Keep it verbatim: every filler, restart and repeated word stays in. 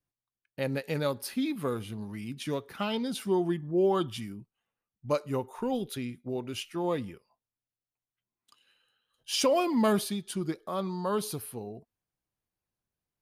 And the N L T version reads, your kindness will reward you, but your cruelty will destroy you. Showing mercy to the unmerciful